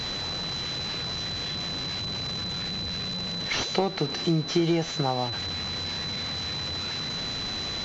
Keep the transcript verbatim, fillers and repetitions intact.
Что тут интересного?